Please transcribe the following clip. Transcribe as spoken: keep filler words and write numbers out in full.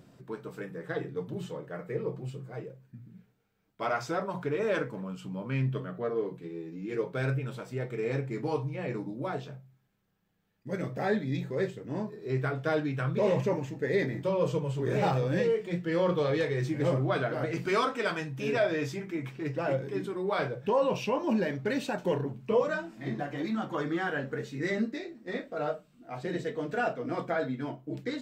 puesto frente al Hyatt, lo puso al cartel, lo puso el Hyatt. Para hacernos creer, como en su momento, me acuerdo que Didier Operti nos hacía creer que Botnia era uruguaya. Bueno, Talvi dijo eso, ¿no? Eh, tal, Talvi también. Todos somos U P M. Todos somos U P M. Cuidado, ¿eh? Que es peor todavía que decir peor, que es uruguaya. Claro. Es peor que la mentira eh, de decir que, que, claro, que es uruguaya. Todos somos la empresa corruptora en la que vino a coimear al presidente, ¿eh? Para hacer ese contrato. No, Talvi, no. Usted